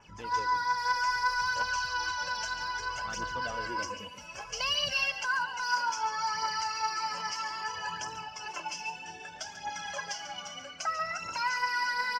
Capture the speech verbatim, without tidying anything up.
देखिए आप इसको डांस भी कर सकते हैं।